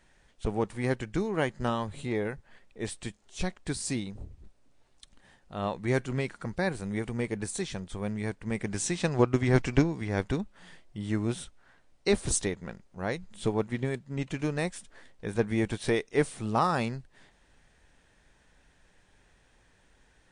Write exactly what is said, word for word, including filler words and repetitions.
So what we have to do right now here is to check to see, uh, we have to make a comparison, we have to make a decision. So when we have to make a decision, what do we have to do? We have to use if statement, right? So what we need to do next is that we have to say if line